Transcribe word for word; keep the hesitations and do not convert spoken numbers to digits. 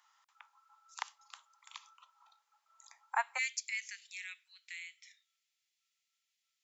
опять этот не работает